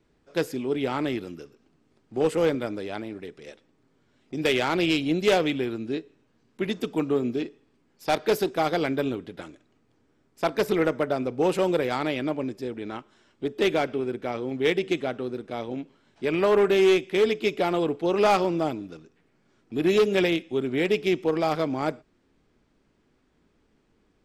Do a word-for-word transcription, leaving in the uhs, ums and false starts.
சர்க்கஸில் ஒரு யானை இருந்தது. போஷோ என்ற அந்த யானையுடைய பெயர். இந்த யானையை இந்தியாவிலிருந்து பிடித்து கொண்டு வந்து சர்க்கஸுக்காக லண்டனில் விட்டுட்டாங்க. சர்க்கஸில் விடப்பட்ட அந்த போஷோங்கிற யானை என்ன பண்ணுச்சு அப்படின்னா, வித்தை காட்டுவதற்காகவும் வேடிக்கை காட்டுவதற்காகவும் எல்லோருடைய கேளிக்கைக்கான ஒரு பொருளாகவும் தான் இருந்தது. மிருகங்களை ஒரு வேடிக்கை பொருளாக மாற்றி